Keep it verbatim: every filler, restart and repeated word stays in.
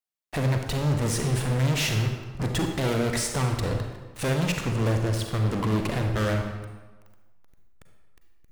Having obtained this information, the two Erex started, furnished with letters from the Greek emperor.